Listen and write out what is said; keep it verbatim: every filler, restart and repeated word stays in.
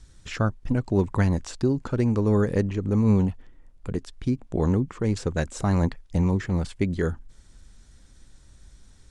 a sharp pinnacle of granite still cutting the lower edge of the moon, but its peak bore no trace of that silent and motionless figure.